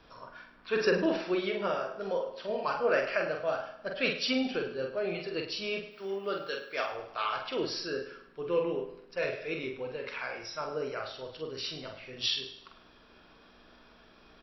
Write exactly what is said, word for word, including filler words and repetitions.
所以整部福音哈，那么从马窦来看的话，那最精准的关于这个基督论的表达，就是伯多禄在腓立伯的凯撒勒雅所做的信仰宣誓。